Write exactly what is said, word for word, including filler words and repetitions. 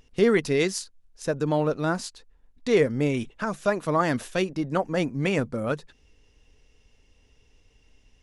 "Here it is," said the Mole at last. "Dear me, how thankful I am fate did not make me a bird."